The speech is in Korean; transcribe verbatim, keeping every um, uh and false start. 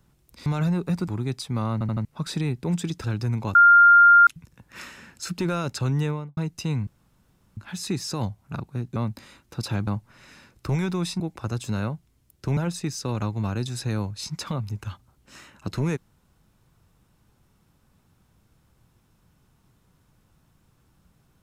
말 해도, 해도 모르겠지만 확실히 똥줄이 잘 되는 것 같아. 숲디가 전예원 화이팅 할 수 있어 라고 하면 더 잘 봐요. 동요도 신곡 받아주나요? 동요 할 수 있어 라고 말해주세요. 신청합니다. 아 동요